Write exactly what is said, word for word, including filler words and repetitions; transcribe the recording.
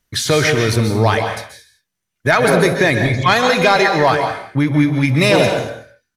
socialism right. That was the big thing. We finally got it right. We, we, we nailed it.